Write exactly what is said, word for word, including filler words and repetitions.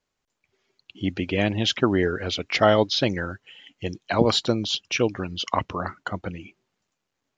He began his career as a child singer in Elliston's Children's Opera Company.